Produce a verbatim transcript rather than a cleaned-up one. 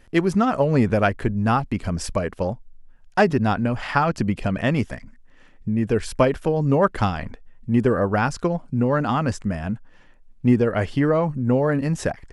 It was not only that I could not become spiteful, I did not know how to become anything, neither spiteful nor kind, neither a rascal nor an honest man, neither a hero nor an insect.